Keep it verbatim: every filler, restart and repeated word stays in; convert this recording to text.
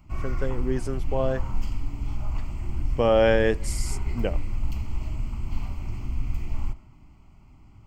different thing, reasons why. But no.